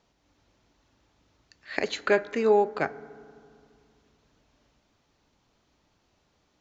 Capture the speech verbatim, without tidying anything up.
хочу как ты okko